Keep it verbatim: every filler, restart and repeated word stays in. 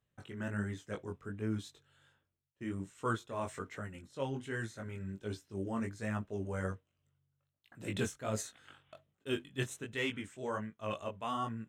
documentaries that were produced to first off for training soldiers. I mean, there's the one example where they discuss, it's the day before a, a bomb